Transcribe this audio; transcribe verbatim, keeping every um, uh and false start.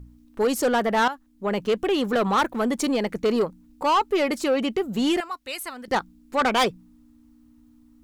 பொய் சொல்லாதடா. உனக்கு எப்படி இவ்ளோ மார்க் வந்துச்சுன்னு எனக்கு தெரியும். காப்பி அடிச்சு எழுதிட்டு வீரமா பேச வந்துட்டான். போடா டேய்.